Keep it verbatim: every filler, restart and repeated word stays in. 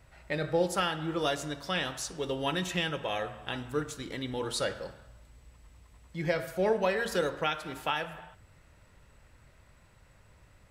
and it bolts on utilizing the clamps with a one inch handlebar on virtually any motorcycle. You have four wires that are approximately five